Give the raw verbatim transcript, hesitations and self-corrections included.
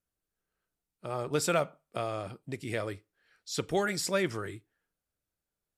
Uh, listen up, uh, Nikki Haley. Supporting slavery